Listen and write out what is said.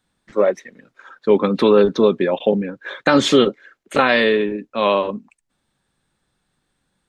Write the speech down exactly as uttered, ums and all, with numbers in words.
坐在前面，就我可能坐的坐的比较后面，但是在呃